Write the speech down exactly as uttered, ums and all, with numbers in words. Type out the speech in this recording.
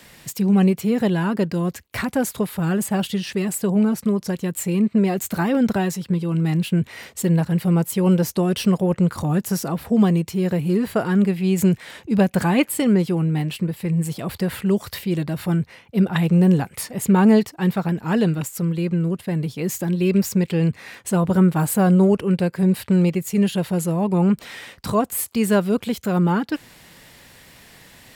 Ist die humanitäre Lage dort katastrophal. Es herrscht die schwerste Hungersnot seit Jahrzehnten. Mehr als dreiunddreißig Millionen Menschen sind nach Informationen des Deutschen Roten Kreuzes auf humanitäre Hilfe angewiesen. Über dreizehn Millionen Menschen befinden sich auf der Flucht, viele davon im eigenen Land. Es mangelt einfach an allem, was zum Leben notwendig ist, an Lebensmitteln, sauberem Wasser, Notunterkünften, medizinischer Versorgung. Trotz dieser wirklich dramatischen